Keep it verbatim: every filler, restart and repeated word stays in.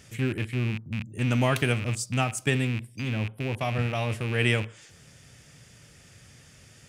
If you're if you're in the market of, of not spending, you know, four or five hundred dollars for radio,